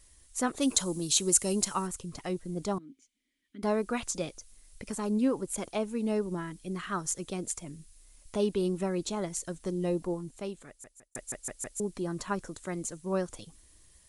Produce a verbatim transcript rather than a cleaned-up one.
Something told me she was going to ask him to open the dance, and I regretted it because I knew it would set every nobleman in the house against him, they being very jealous of the low-born favourites, called the untitled friends of royalty.